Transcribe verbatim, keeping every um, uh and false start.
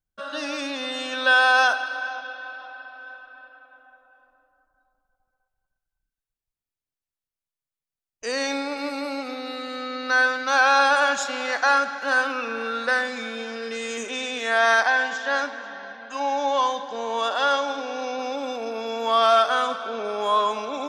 الليل هي أشد وطئا وأقوم